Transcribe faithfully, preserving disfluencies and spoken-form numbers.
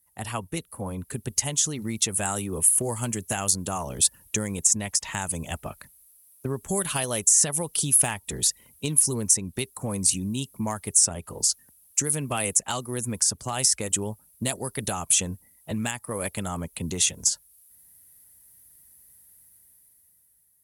at how Bitcoin could potentially reach a value of four hundred thousand dollars during its next halving epoch. The report highlights several key factors influencing Bitcoin's unique market cycles, driven by its algorithmic supply schedule, network adoption, and macroeconomic conditions.